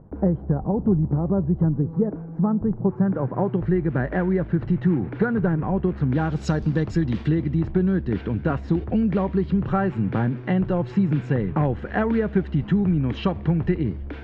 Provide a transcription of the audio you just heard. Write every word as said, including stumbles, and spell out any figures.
Echte Autoliebhaber sichern sich jetzt zwanzig Prozent auf Autopflege bei Area zweiundfünfzig. Gönne deinem Auto zum Jahreszeitenwechsel die Pflege, die es benötigt, und das zu unglaublichen Preisen beim End of Season Sale auf area fünfundfünfzig Bindestrich shop punkt de.